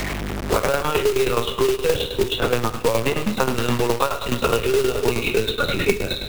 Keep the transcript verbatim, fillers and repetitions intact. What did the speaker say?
L'anàlisi dels clústers que observem actualment s'han desenvolupat sense l'ajuda de polítiques específiques.